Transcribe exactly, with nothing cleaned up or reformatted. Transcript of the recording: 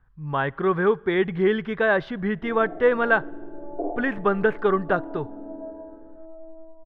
Microwave पेट घेईल की काय अशी भीती वाटतेय मला. प्लीज बंदच करून टाकतो.